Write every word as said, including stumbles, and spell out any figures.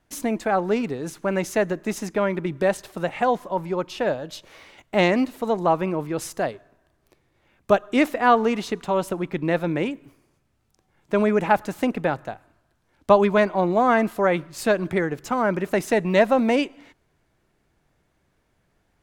listening to our leaders when they said that this is going to be best for the health of your church and for the loving of your state. But if our leadership told us that we could never meet, then we would have to think about that. But we went online for a certain period of time, but if they said never meet,